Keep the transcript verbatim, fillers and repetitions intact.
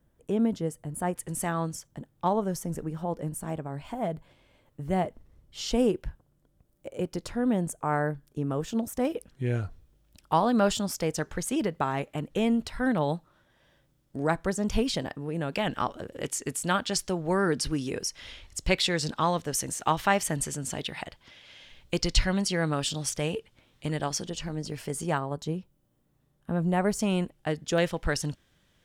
images and sights and sounds and all of those things that we hold inside of our head that shape, it determines our emotional state. Yeah. All emotional states are preceded by an internal representation. You know, again, it's it's not just the words we use. It's pictures and all of those things, all five senses inside your head. It determines your emotional state, and it also determines your physiology. I've never seen a joyful person